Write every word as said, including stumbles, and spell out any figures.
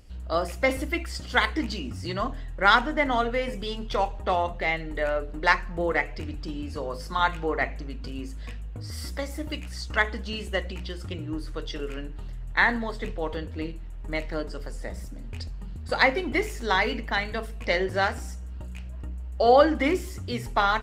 uh, specific strategies, you know, rather than always being chalk talk and uh, blackboard activities or smartboard activities. Specific strategies that teachers can use for children, and most importantly, methods of assessment. So I think this slide kind of tells us all this is part